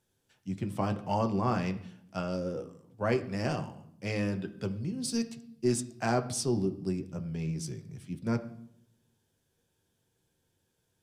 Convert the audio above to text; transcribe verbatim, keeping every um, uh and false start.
You can find online uh, right now. And the music is absolutely amazing. If you've not